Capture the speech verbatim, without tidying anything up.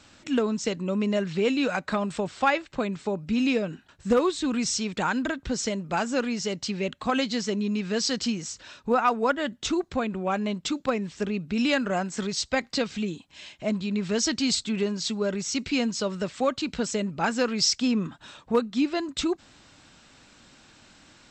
Loans at nominal value account for five point four billion. Those who received one hundred percent bursaries at TVET colleges and universities were awarded two point one and two point three billion rands respectively, and university students who were recipients of the forty percent bursary scheme were given two